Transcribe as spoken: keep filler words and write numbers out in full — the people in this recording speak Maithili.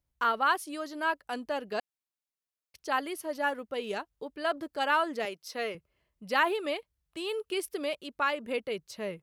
आवास योजनाक अन्तर्गत चालीस हजार रुपैया उपलब्ध कराओल जाइत छै जाहिमे तीन किस्तमे ई पाइ भेटैत छै।